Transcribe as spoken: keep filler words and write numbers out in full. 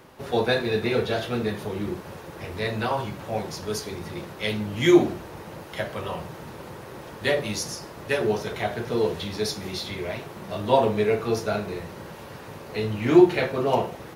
for them in the day of judgment than for you. And then now he points, verse twenty-three, and you, Capernaum. That is, that was the capital of Jesus' ministry, right? A lot of miracles done there. And you, Capernaum,